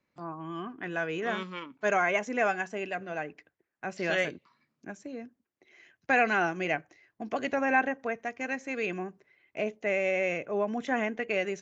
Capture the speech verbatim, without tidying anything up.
No, en la vida. Uh-huh. Pero a ella sí le van a seguir dando like. Así va sí. a ser. Así es. Pero nada, mira, un poquito de la respuesta que recibimos. Este, hubo mucha gente que dice